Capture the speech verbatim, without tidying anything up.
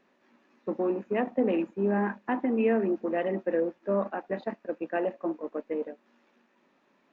Su publicidad televisiva ha tendido a vincular el producto a playas tropicales con cocoteros.